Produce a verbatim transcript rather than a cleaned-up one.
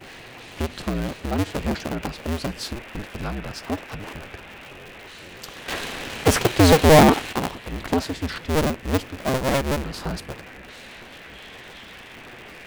wie toll manche Hersteller das umsetzen und wie lange das auch anhält. Es gibt diese Rohre auch im klassischen Stil, nicht mit Auerweiden, das heißt mit